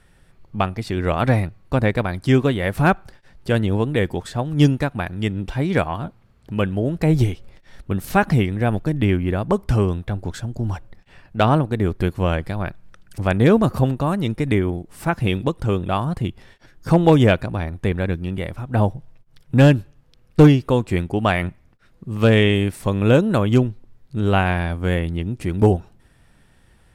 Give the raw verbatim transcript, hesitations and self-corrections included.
Bằng cái sự rõ ràng, có thể các bạn chưa có giải pháp cho những vấn đề cuộc sống, nhưng các bạn nhìn thấy rõ mình muốn cái gì. Mình phát hiện ra một cái điều gì đó bất thường trong cuộc sống của mình. Đó là một cái điều tuyệt vời các bạn. Và nếu mà không có những cái điều phát hiện bất thường đó thì không bao giờ các bạn tìm ra được những giải pháp đâu. Nên tuy câu chuyện của bạn về phần lớn nội dung là về những chuyện buồn,